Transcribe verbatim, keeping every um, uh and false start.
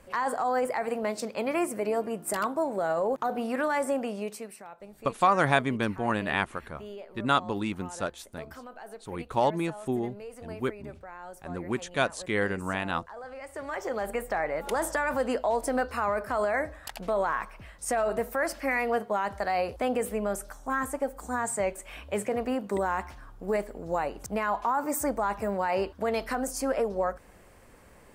As always, everything mentioned in today's video will be down below. I'll be utilizing the YouTube shopping feature. But father, having been born in Africa, did not believe in such things. So he called me a fool and whipped me, and the witch got scared and ran out. I love you guys so much, and let's get started. Let's start off with the ultimate power color, black. So the first pairing with black that I think is the most classic of classics is gonna be black with white. Now, obviously black and white, when it comes to a work